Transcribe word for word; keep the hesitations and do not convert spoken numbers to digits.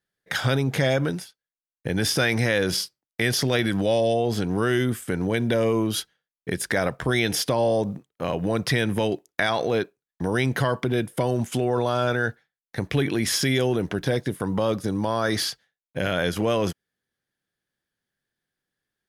hunting cabins, and this thing has insulated walls and roof and windows. It's got a pre-installed uh, one ten volt outlet, marine carpeted foam floor liner, completely sealed and protected from bugs and mice, uh, as well as